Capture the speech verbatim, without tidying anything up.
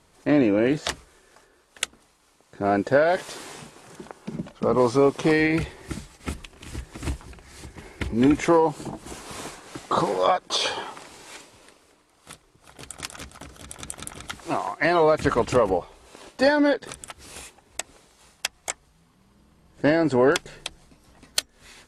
Anyways, contact, throttle's okay, neutral, clutch. Oh, and electrical trouble. Damn it! Fans work.